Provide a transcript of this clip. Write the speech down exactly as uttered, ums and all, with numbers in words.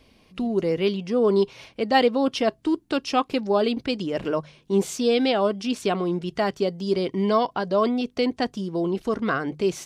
religioni e dare voce a tutto ciò che vuole impedirlo. Insieme oggi siamo invitati a dire no ad ogni tentativo uniformante